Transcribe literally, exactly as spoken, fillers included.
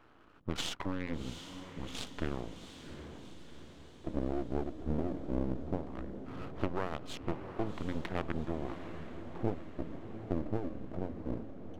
The screen was still. The rats were opening cabin door.